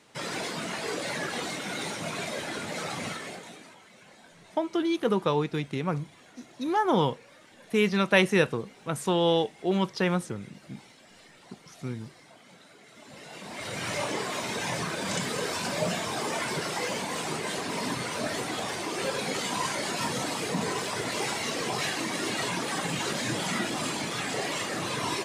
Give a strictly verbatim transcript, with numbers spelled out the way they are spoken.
ほんとにいいかどうかは置いといて、ま、い今の政治の体制だと、ま、そう思っちゃいますよね。ん、普通に。